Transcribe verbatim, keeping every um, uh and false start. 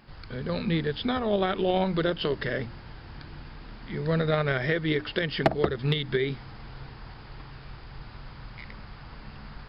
I don't need it. It's not all that long, but that's okay. You run it on a heavy extension cord if need be.